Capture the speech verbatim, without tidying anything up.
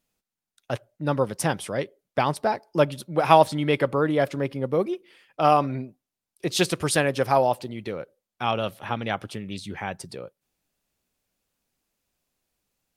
a number of attempts, right? Bounce back, like how often you make a birdie after making a bogey. Um, it's just a percentage of how often you do it out of how many opportunities you had to do it.